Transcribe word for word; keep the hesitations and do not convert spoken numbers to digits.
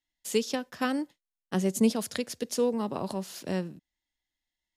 sicher kann. Also jetzt nicht auf Tricks bezogen, aber auch auf äh,